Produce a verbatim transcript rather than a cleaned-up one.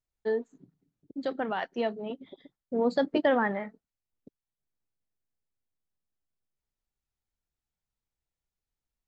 जो करवाती है अपनी, वो सब भी करवाना है।